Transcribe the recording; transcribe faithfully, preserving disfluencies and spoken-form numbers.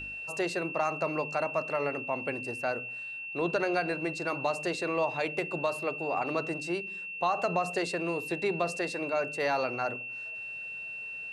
Station ప్రాంతంలో కరపత్రాలను పంపిణీ చేశారు. నూతనంగా నిర్మించిన బస్ స్టేషన్లో హైటెక్ బస్సులకు అనుమతించి పాత బస్ స్టేషన్ను సిటీ బస్ స్టేషన్గా చేయాలన్నారు.